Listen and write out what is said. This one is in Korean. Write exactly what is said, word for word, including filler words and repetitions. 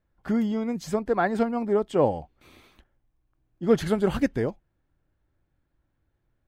그 이유는 지선 때 많이 설명드렸죠. 이걸 직선제로 하겠대요?